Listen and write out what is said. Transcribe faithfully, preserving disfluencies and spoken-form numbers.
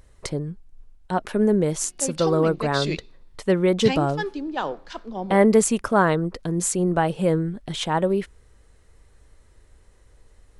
up from the mists of the lower ground to the ridge above, and as he climbed, unseen by him, a shadowy